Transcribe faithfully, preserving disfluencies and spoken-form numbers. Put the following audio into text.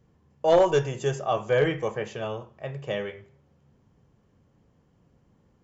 all the teachers are very professional and caring